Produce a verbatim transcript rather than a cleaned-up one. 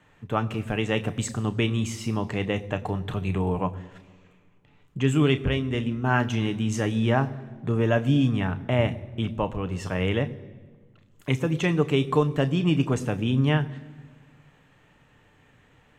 Anche i farisei capiscono benissimo che è detta contro di loro. Gesù riprende l'immagine di Isaia, dove la vigna è il popolo di Israele, e sta dicendo che i contadini di questa vigna